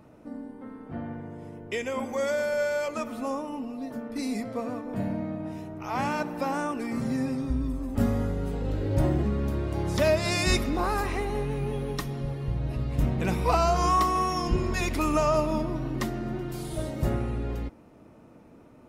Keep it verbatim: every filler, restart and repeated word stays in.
In a world of lonely people, I found you. Take my hand and hold me close.